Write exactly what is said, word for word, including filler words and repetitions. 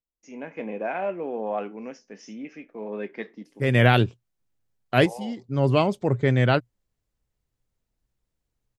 ¿Medicina general o alguno específico? ¿De qué tipo? General. Ahí sí Oh, nos vamos por general.